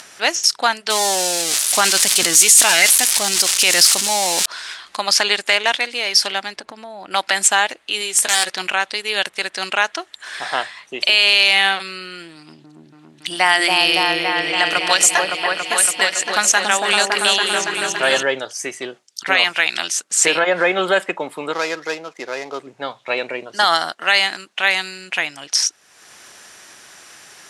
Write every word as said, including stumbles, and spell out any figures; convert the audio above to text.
¿Ves? Cuando, cuando te quieres distraerte, cuando quieres como, como salirte de la realidad y solamente como no pensar y distraerte un rato y divertirte un rato. Ajá, sí, sí. Eh, la de la, la, la, la, la propuesta, la propuesta, propuesta, propuesta con Sandra Bullock y Ryan Reynolds, sí, sí. Ryan no. Reynolds, sí. sí. Ryan Reynolds, ¿ves que confundo Ryan Reynolds y Ryan Gosling? No, Ryan Reynolds. No, sí. Ryan, Ryan Reynolds.